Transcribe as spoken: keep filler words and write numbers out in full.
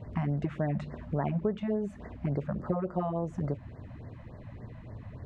and different languages and different protocols and different